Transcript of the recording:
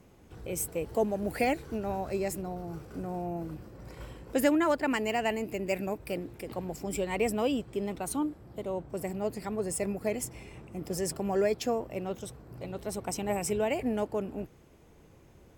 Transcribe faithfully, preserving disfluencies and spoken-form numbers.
Este, como mujer, no, ellas no, no, pues de una u otra manera dan a entender, ¿no? Que, que como funcionarias, ¿no? Y tienen razón, pero pues no dejamos de ser mujeres. Entonces, como lo he hecho en otros, en otras ocasiones, así lo haré, no con un